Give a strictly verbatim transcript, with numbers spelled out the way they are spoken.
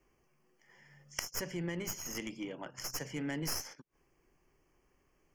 Tettaf iman-is tezlegi, tettaf iman-is